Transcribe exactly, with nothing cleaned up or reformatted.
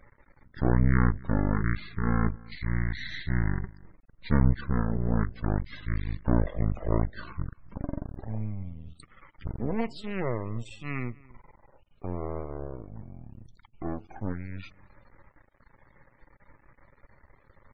专业的一些知识，正确的位置其实都很好取得。嗯，那既然是呃呃可以